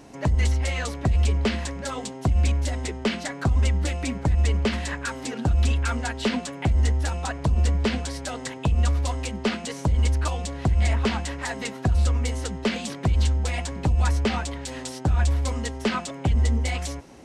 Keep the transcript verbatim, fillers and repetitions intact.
that this hell's packing. No tippy tapping, bitch, I call it rippy ripping. I feel lucky I'm not you. At the top I do the do. Stuck in the fucking darkness and it's cold at heart. Haven't felt some in some days, bitch. Where do I start? Start from the top and the next.